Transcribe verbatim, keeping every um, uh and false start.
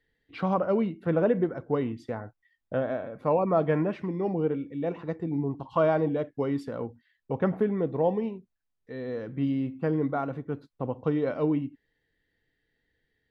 اتشهر قوي في الغالب بيبقى كويس يعني. آه، آه، فهو ما جالناش منهم غير ال- اللي هي الحاجات المنتقاه يعني اللي هي كويسه قوي. هو كان فيلم درامي، آه، بيتكلم بقى على فكره الطبقيه قوي.